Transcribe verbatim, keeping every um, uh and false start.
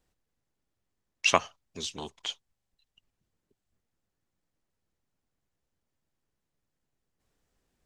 صح، مظبوط.